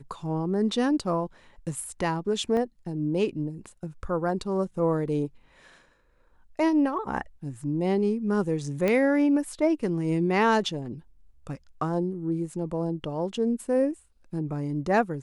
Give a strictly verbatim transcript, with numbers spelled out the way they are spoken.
calm and gentle establishment and maintenance of parental authority, and not, as many mothers very mistakenly imagine, by unreasonable indulgences and by endeavors